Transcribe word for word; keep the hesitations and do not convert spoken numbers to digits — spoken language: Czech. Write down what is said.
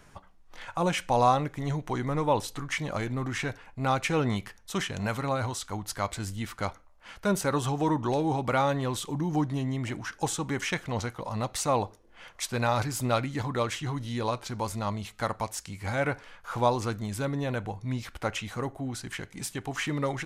Aleš Palán knihu pojmenoval stručně a jednoduše Náčelník, což je Nevrlého skautská přezdívka. Ten se rozhovoru dlouho bránil s odůvodněním, že už o sobě všechno řekl a napsal. Čtenáři znalí jeho dalšího díla, třeba známých Karpatských her, Chval zadní země nebo Mých ptačích roků, si však jistě povšimnou, že